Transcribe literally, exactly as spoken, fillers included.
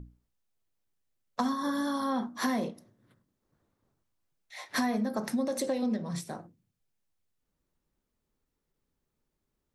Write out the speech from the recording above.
ああ、はい。はい。なんか友達が読んでました。